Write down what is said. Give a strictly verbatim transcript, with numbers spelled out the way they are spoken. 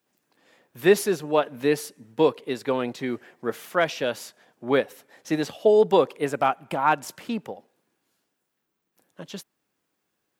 This is what this book is going to refresh us with. See, this whole book is about God's people. Not just